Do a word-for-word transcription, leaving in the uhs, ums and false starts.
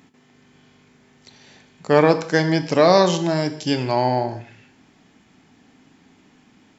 короткометражное кино